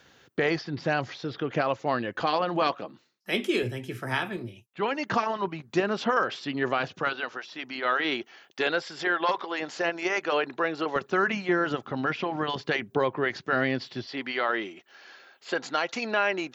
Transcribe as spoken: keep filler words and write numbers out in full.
based in San Francisco, California. Colin, welcome. Thank you. Thank you for having me. Joining Colin will be Dennis Hurst, Senior Vice President for C B R E. Dennis is here locally in San Diego and brings over thirty years of commercial real estate broker experience to C B R E. Since nineteen ninety,